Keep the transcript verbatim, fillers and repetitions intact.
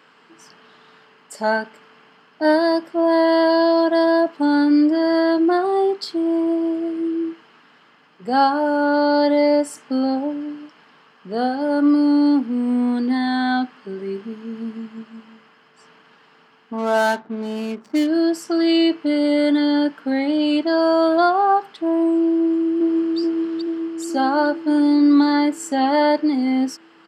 Tuck a cloud up under my chin. Goddess blow the moon out, please. Rock me to sleep in a cradle of dreams. Soften my sadness